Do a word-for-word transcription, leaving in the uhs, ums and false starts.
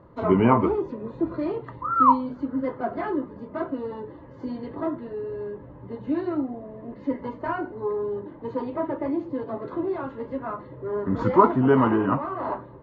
De merde. Après, si vous souffrez, si, si vous n'êtes pas bien, ne vous dites pas que c'est une épreuve de, de Dieu ou que c'est le destin. Vous, ne soyez pas fataliste dans votre vie, hein, je veux dire. Euh, c'est toi qui l'aimes, Alélie. Hein.